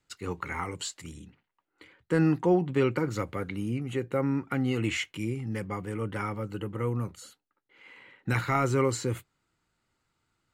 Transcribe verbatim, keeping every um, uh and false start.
království. Ten kout byl tak zapadlý, že tam ani lišky nebavilo dávat dobrou noc. Nacházelo se v